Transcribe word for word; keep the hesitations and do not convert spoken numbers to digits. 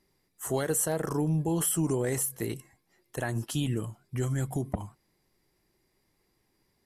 fuerza rumbo suroeste. tranquilo, yo me ocupo.